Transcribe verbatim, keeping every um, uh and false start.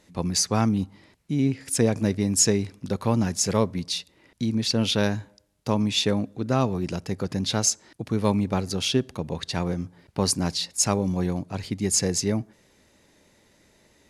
pomysłami i chcę jak najwięcej dokonać, zrobić. I myślę, że to mi się udało i dlatego ten czas upływał mi bardzo szybko, bo chciałem poznać całą moją archidiecezję.